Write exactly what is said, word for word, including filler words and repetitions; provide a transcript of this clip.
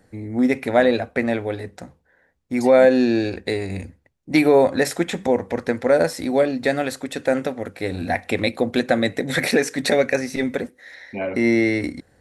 y muy de que vale la pena el boleto. Igual, eh, digo, la escucho por, por temporadas, igual ya no la escucho tanto porque la quemé completamente, porque la escuchaba casi siempre. Claro.